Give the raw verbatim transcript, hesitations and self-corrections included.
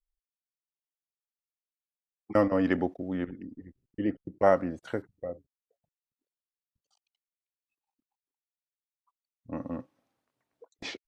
Non, non, il est beaucoup, il, il- il est coupable, il est très coupable. Mm, mm.